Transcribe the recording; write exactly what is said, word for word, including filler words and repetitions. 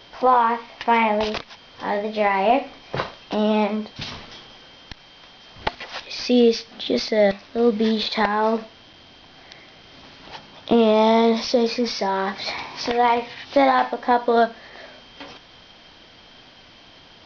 cloth finally out of the dryer, and you see it's just a little beach towel, and it's nice and soft. So I set up a couple of